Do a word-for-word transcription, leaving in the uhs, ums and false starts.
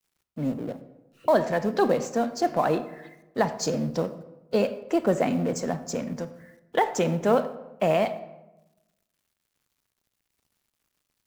meglio. Oltre a tutto questo c'è poi l'accento. E che cos'è invece l'accento? L'accento è